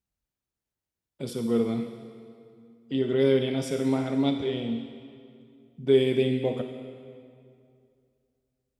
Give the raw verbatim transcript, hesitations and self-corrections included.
Eso es verdad. Y yo creo que deberían hacer más armas de, de, de invocación.